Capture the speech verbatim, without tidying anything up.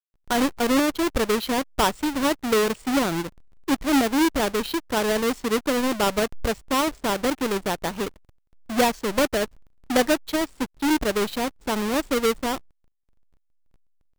आणि अरुणाचल प्रदेशात पासीघाट लोअर सियांग इथं नवीन प्रादेशिक कार्यालय सुरू करण्याबाबत प्रस्ताव सादर केले जात आहेत. यासोबतच लगतच्या सिक्कीम प्रदेशात चांगल्या सेवेचा